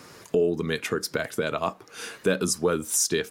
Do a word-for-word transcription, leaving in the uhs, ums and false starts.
all the metrics backed that up. That is with Steph